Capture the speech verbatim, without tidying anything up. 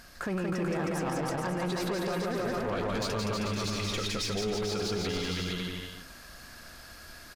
clinging to the outside, and they just float on. Right, this time these structures are more, so this will be